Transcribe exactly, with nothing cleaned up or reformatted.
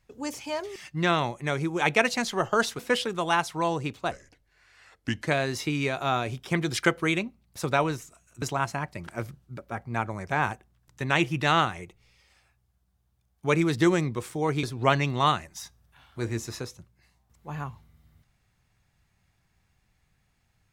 with him? No, no. He. I got a chance to rehearse officially the last role he played because he uh, he came to the script reading. So that was his last acting. Back, not only that, the night he died, what he was doing before he was running lines with his assistant. Wow.